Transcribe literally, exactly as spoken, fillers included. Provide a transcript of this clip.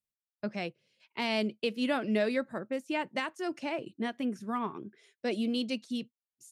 Okay. And if you don't know your purpose yet, that's okay. Nothing's wrong. But you need to keep